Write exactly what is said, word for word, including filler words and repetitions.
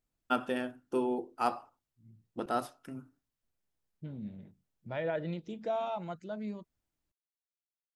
आते हैं, तो आप बता सकते हैं। हम्म भाई, राजनीति का मतलब ही